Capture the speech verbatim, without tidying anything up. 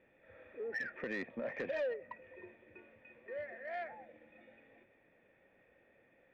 Pretty knackered.